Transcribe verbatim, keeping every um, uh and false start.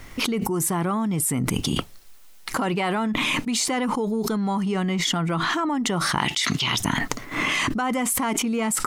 شکل گذران زندگی. کارگران بیشتر حقوق ماهیانشان را همانجا خرج می‌کردند. بعد از تعطیلی از